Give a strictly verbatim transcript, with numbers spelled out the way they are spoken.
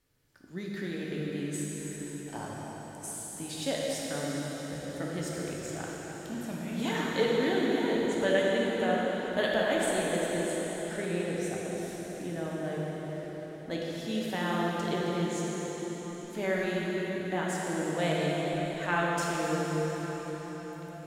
recreating these uh, these ships from from history and stuff. That's amazing. Yeah, it really is. But I think that, but but I see it as his creative self. You know, like like he found in his very masculine way how to